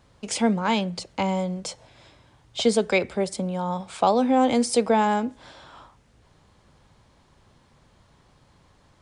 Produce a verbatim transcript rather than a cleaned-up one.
speaks her mind, and she's a great person, y'all. Follow her on Instagram.